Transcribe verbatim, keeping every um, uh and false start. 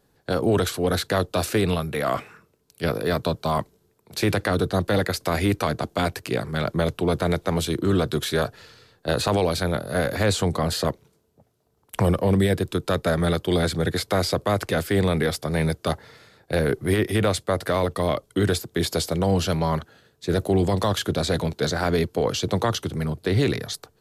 uudeksi vuodeksi käyttää Finlandiaa. Ja, ja tota, siitä käytetään pelkästään hitaita pätkiä. Meille, meille tulee tänne tämmöisiä yllätyksiä. Savolaisen Hessun kanssa on, on mietitty tätä ja meillä tulee esimerkiksi tässä pätkiä Finlandiasta niin, että hidas pätkä alkaa yhdestä pisteestä nousemaan. Siitä kuluu vain kaksikymmentä sekuntia ja se hävii pois. Sitten on kaksikymmentä minuuttia hiljasta.